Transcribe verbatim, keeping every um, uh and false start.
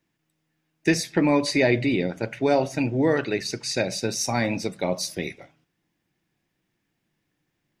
This promotes the idea that wealth and worldly success are signs of God's favor.